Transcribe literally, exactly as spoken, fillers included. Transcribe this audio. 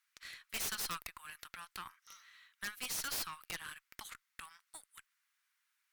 Vissa saker går inte att prata om. Men vissa saker är bortom ord.